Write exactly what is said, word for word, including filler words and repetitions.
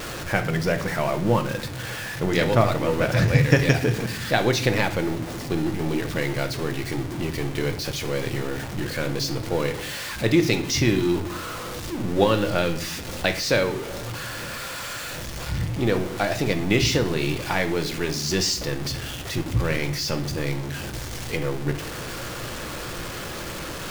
happen exactly how I want it. And we yeah, can we'll talk, talk about that. that later. Yeah, yeah, which can happen when when you're praying God's word. You can you can do it in such a way that you're you're kind of missing the point. I do think too, one of like so. You know, I think initially I was resistant to praying something, you know,